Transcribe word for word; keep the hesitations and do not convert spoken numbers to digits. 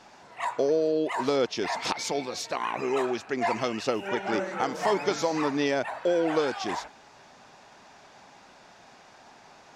All lurchers. Hustle the star, who always brings them home so quickly. And focus on the near. All lurchers.